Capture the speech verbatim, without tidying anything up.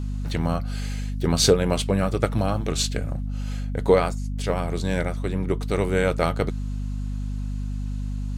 těma, těma silnýma, aspoň já to tak mám prostě, no. Jako já třeba hrozně rád chodím k doktorovi a tak, aby